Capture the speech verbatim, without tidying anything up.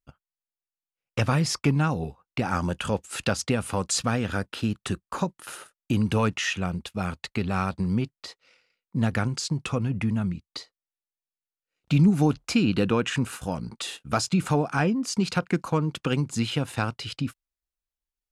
Er weiß genau, der arme Tropf, dass der V zwei Rakete Kopf in Deutschland ward geladen mit ner ganzen Tonne Dynamit. Die Nouveauté der deutschen Front, was die V eins nicht hat gekonnt, bringt sicher fertig die